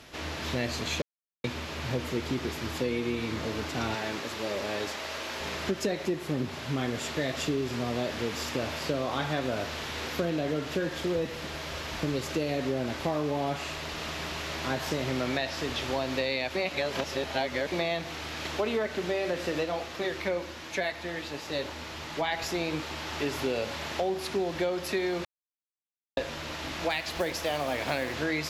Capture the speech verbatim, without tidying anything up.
It's nice and shiny. Hopefully keep it from fading over time, as well as protected from minor scratches and all that good stuff. So I have a friend I go to church with from his dad run a car wash. I sent him a message one day. I said, man, what do you recommend? I said, they don't clear coat tractors. I said, waxing is the old school go-to. Wax breaks down at like one hundred degrees.